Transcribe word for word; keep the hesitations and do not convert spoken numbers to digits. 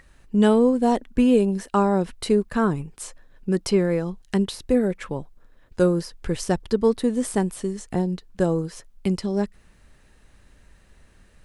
Know that beings are of two kinds, material and spiritual, those perceptible to the senses and those intellectual.